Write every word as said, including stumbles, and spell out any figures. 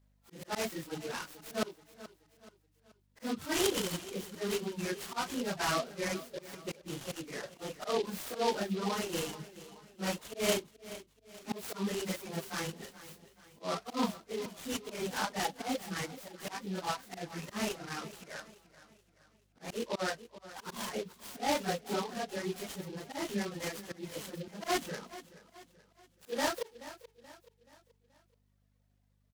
devices when you ask. So complaining is really when you're talking about very specific behavior. Like, oh, it was so annoying. My kid had so many missing assignments. Or, oh, it would keep getting up at bedtime. It's a Jack in the Box every night around here. Right? Or, or uh, it said, like, don't have dirty dishes in the bedroom, and there's dirty dishes in the bedroom. So that's